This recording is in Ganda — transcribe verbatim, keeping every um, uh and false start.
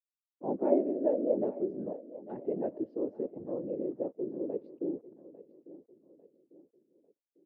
akayirizanya ennaku zino ate nga tusoose kunoonyereza kuzuula kituufu.